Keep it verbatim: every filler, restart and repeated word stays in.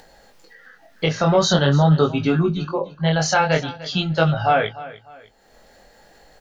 È famoso nel mondo videoludico nella saga di Kingdom Hearts.